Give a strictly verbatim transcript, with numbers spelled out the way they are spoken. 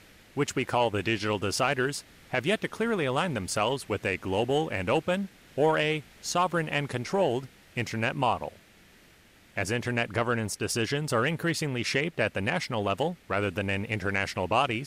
which we call the digital deciders, have yet to clearly align themselves with a global and open, or a sovereign and controlled, Internet model. As Internet governance decisions are increasingly shaped at the national level rather than in international bodies,